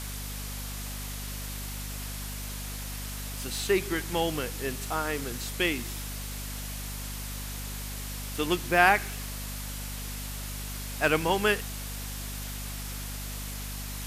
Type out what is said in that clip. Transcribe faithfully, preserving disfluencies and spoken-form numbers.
It's a sacred moment in time and space. To look back at a moment